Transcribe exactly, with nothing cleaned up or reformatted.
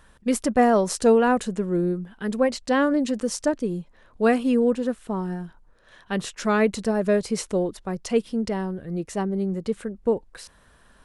Mister Bell stole out of the room and went down into the study, where he ordered a fire, and tried to divert his thoughts by taking down and examining the different books.